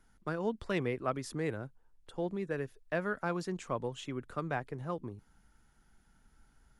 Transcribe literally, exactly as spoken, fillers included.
My old playmate, Labismena, told me that if ever I was in trouble, she would come back and help me.